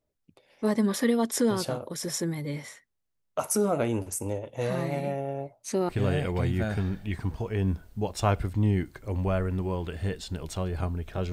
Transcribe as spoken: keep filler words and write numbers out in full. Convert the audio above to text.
わ、でもそれはツアーじゃあ、がおすすめです。あ、ツアーがいいんですね。はい。えツアー、ー、えー、Calculator where you can you can put in what type of nuke and where in the world it hits, and it'll tell you how many casualties